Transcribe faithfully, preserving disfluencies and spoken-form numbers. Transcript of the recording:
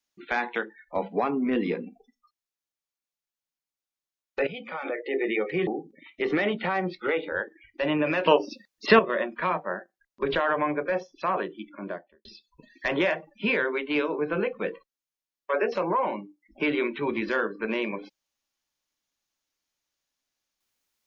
factor of one million. The heat conductivity of helium is many times greater than in the metals silver and copper, which are among the best solid heat conductors. And yet, here we deal with a liquid. For this alone, helium two deserves the name of